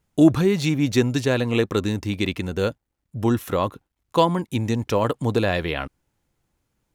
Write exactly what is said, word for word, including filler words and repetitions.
ഉഭയജീവി ജന്തുജാലങ്ങളെ പ്രതിനിധീകരിക്കുന്നത് bullfrog, common Indian Todd മുതലായവയാണ്.